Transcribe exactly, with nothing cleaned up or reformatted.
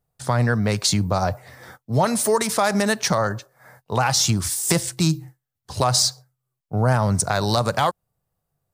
Finder makes you buy. One forty-five minute charge lasts you fifty plus rounds. I love it. Our